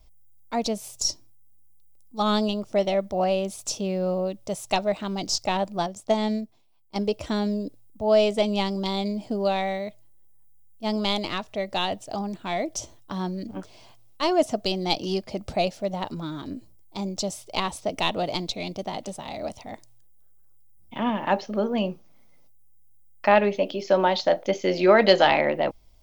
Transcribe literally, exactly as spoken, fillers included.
are just longing for their boys to discover how much God loves them and become boys and young men who are young men after God's own heart. Um, I was hoping that you could pray for that mom and just ask that God would enter into that desire with her. Yeah, absolutely. God, we thank you so much that this is your desire, that